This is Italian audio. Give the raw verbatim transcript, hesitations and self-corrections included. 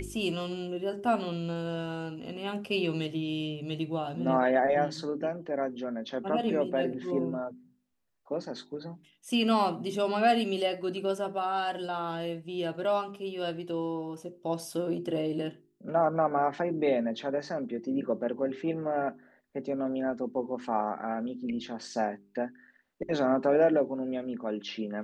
Sì, non- in realtà non, eh, neanche io me li, me li guardo, me No, li hai, hai guardo. assolutamente ragione, cioè Magari proprio mi per il leggo. film... Cosa, scusa? Sì, no, dicevo, magari mi leggo di cosa parla e via, però anche io evito, se posso, i trailer. No, no, ma fai bene, cioè ad esempio ti dico per quel film che ti ho nominato poco fa, Amici diciassette, io sono andato a vederlo con un mio amico al cinema.